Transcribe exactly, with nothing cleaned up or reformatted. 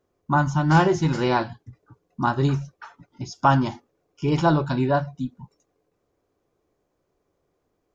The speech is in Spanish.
Manzanares el Real, Madrid, España, que es la localidad tipo.